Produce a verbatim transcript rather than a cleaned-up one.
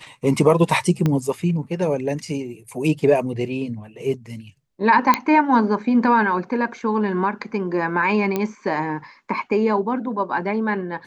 انت برضو تحتيكي موظفين وكده، ولا انت فوقيكي بقى مديرين، ولا ايه الدنيا؟ لا، تحتية موظفين طبعا. انا قلت لك شغل الماركتينج معايا ناس آه، تحتية، وبرضو ببقى دايما